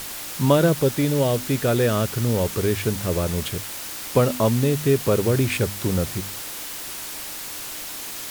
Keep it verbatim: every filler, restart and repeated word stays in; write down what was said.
મારા પતિનું આવતીકાલે આંખનું ઓપરેશન થવાનું છે, પણ અમને તે પરવડી શકતું નથી.